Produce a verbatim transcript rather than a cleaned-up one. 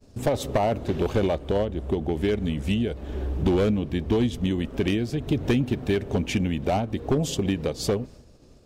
Faz parte do relatório que o governo envia do ano de dois mil e treze, que tem que ter continuidade e consolidação.